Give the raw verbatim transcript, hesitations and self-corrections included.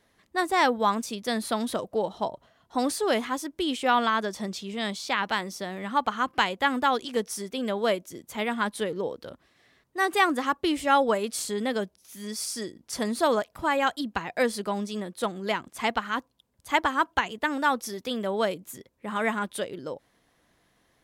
那在王启正松手过后，洪世伟他是必须要拉着陈其轩的下半身，然后把他摆荡到一个指定的位置才让他坠落的。那这样子他必须要维持那个姿势，承受了快要一百二十公斤的重量，才把他才把他摆荡到指定的位置，然后让他坠落。